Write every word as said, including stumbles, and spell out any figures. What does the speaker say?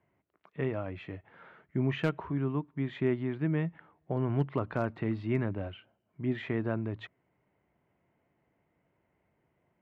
Ey Ayşe! Yumuşak huyluluk bir şeye girdi mi onu mutlaka tezyin eder. Bir şeyden de çık.